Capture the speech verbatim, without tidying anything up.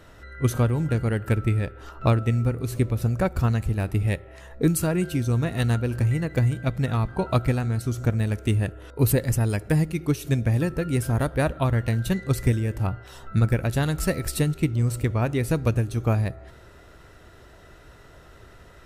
उसका room decorate करती है और दिन भर उसकी पसंद का खाना खिलाती है। इन सारी चीज़ों में एनाबेल कहीं ना कहीं अपने आप को अकेला महसूस करने लगती है। उसे ऐसा लगता है कि कुछ दिन पहले तक ये सारा प्यार और अटेंशन उसके लिए था, मगर अचानक से एक्सचेंज की न्यूज़ के बाद ये सब बदल चुका है।